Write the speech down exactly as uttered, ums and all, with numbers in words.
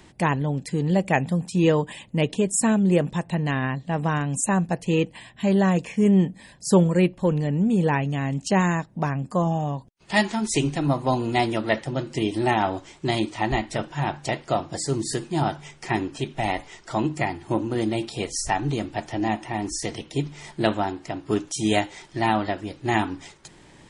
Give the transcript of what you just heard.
การลงทุนและการท่องเที่ยวในเขตสามเหลี่ยมพัฒนาระหว่างสามประเทศให้หลายขึ้นส่งฤทธิ์ผลเงินมีรายงานจากบางกอกท่านท่องสิงห์ธรรมวงศ์นายกรัฐมนตรีลาวในฐานะเจ้าภาพจัดกองประชุมสุดยอดครั้งที่แปดของการร่วมมือในเขตสามเหลี่ยมพัฒนาทางเศรษฐกิจระหว่างกัมพูเชียลาวและเวียดนาม